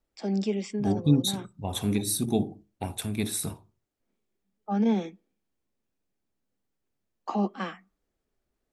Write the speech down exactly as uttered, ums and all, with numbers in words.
전기를 쓴다는 거구나. 뭐든지, 뭐, 전기를 쓰고, 어, 전기를 써. 저는 거, 아,